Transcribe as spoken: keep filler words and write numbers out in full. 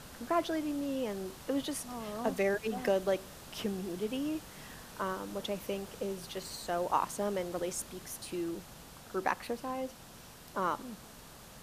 congratulating me, and it was just a Oh, very yeah. good, like, community, um, which I think is just so awesome and really speaks to group exercise. Um